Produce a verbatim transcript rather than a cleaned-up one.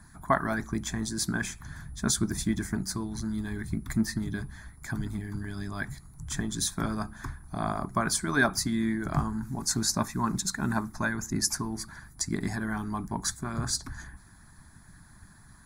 quite radically change this mesh just with a few different tools, and you know we can continue to come in here and really like change this further, uh, but it's really up to you um, what sort of stuff you want. Just go and have a play with these tools to get your head around Mudbox first.